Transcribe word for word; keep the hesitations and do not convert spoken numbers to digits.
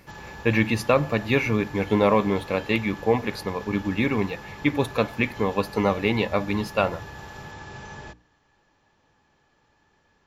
Таджикистан поддерживает международную стратегию комплексного урегулирования и постконфликтного восстановления Афганистана.